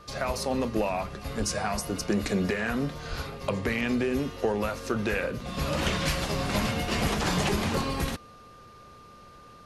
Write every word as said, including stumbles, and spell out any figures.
House on the block. It's a house that's been condemned, abandoned, or left for dead.